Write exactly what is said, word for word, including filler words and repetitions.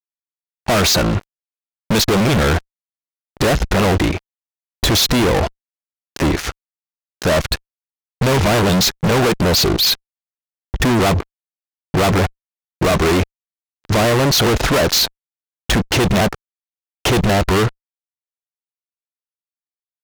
arson, misdemeanor, death penalty, to steal, thief, theft, no violence, no witnesses, to rob, robbery, robbery, violence or threats, to kidnap, kidnapper,